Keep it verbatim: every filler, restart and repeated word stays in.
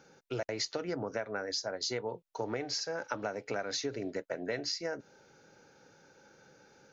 La història moderna de Sarajevo comença amb la declaració d'independència.